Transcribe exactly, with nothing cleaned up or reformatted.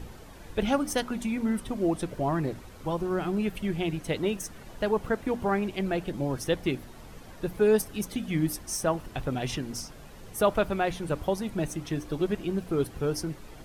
But how exactly do you move towards acquiring it? Well, there are only a few handy techniques that will prep your brain and make it more receptive. The first is to use self-affirmations. Self-affirmations are positive messages delivered in the first person